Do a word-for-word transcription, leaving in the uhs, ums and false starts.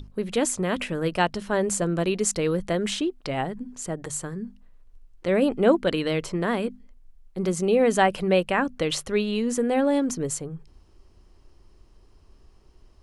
"We've just naturally got to find somebody to stay with them sheep, Dad," said the son. "There ain't nobody there tonight, and as near as I can make out, there's three ewes and their lambs missing."